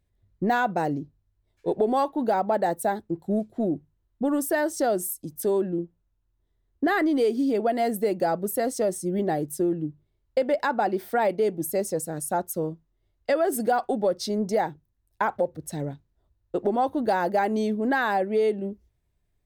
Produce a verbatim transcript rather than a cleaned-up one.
N'abalị, okpomọkụ ga-agbadata nke ukwuu bụrụ Celsius itoolu. Naanị n'ehihie Wenesde ga-abụ Celsius iri na itoolu ebe abalị Fraịde bụ Celsius asatọ. Ewezuga ụbọchị ndị a akpọpụtara, okpomọkụ ga-aga n'ihu na-arị elu